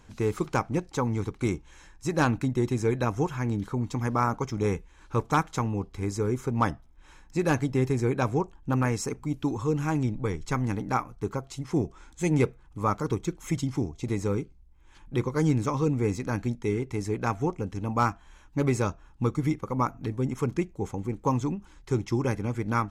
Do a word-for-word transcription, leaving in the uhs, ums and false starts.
kinh tế phức tạp nhất trong nhiều thập kỷ. Diễn đàn Kinh tế Thế giới Davos hai không hai ba có chủ đề Hợp tác trong một thế giới phân mảnh. Diễn đàn Kinh tế Thế giới Davos năm nay sẽ quy tụ hơn hai nghìn bảy trăm nhà lãnh đạo từ các chính phủ, doanh nghiệp và các tổ chức phi chính phủ trên thế giới. Để có cái nhìn rõ hơn về Diễn đàn Kinh tế Thế giới Davos lần thứ năm mươi ba, ngay bây giờ mời quý vị và các bạn đến với những phân tích của phóng viên Quang Dũng, thường trú Đài Tiếng nói Việt Nam